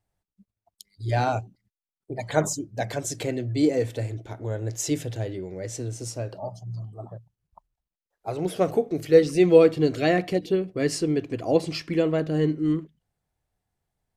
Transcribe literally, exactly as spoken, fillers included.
Ja, da kannst du, da kannst du keine B elf dahin packen oder eine C-Verteidigung, weißt du, das ist halt auch schon so eine Sache. Also muss man gucken, vielleicht sehen wir heute eine Dreierkette, weißt du, mit, mit Außenspielern weiter hinten.